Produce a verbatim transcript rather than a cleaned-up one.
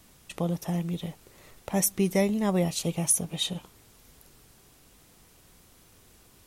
بالاتر میره، پس بیدلیل نباید شکسته بشه.